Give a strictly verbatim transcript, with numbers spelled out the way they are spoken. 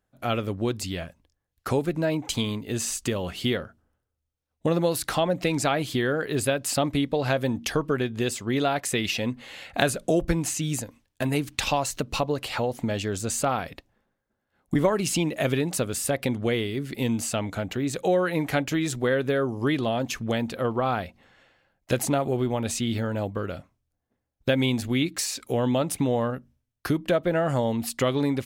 out of the woods yet. COVID nineteen is still here. One of the most common things I hear is that some people have interpreted this relaxation as open season, and they've tossed the public health measures aside. We've already seen evidence of a second wave in some countries, or in countries where their relaunch went awry. That's not what we want to see here in Alberta. That means weeks or months more cooped up in our homes, struggling to